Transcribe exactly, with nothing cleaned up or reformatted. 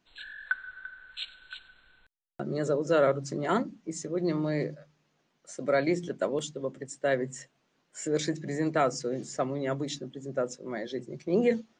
Меня зовут Зара Арутюнян, и сегодня мы собрались для того, чтобы представить, совершить презентацию, самую необычную презентацию в моей жизни книги